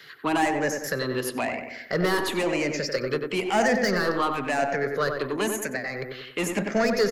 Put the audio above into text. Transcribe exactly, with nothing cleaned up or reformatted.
when I listen in this way. And that's really interesting. The, the other thing I love about the reflective listening is the point is